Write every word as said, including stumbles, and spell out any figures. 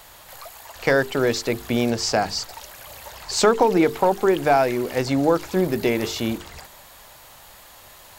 characteristic being assessed. Circle the appropriate value as you work through the datasheet